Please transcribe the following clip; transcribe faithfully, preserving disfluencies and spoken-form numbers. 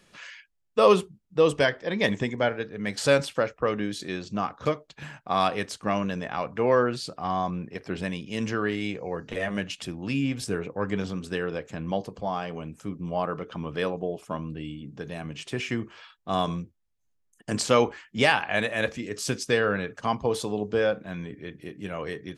those those back. And again, you think about it, it, it makes sense. Fresh produce is not cooked. Uh, it's grown in the outdoors. Um, if there's any injury or damage to leaves, there's organisms there that can multiply when food and water become available from the, the damaged tissue. Um, And so, yeah, and, and if it sits there and it composts a little bit and it, it you know, it, it